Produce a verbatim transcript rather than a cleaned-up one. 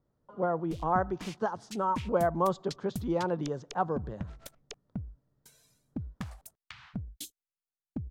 where we are, because that's not where most of Christianity has ever been.